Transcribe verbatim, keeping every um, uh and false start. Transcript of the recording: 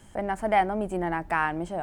เป็นนักแสดงต้องมีจินตนาการไม่ใช่